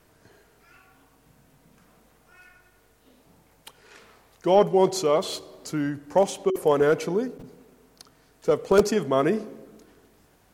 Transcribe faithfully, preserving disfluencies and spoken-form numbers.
God wants us to prosper financially, to have plenty of money,